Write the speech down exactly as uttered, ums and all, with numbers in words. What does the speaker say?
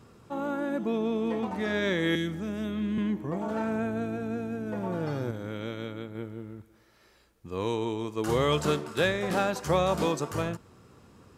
Bible gave them prayer. Though the world today has troubles aplenty,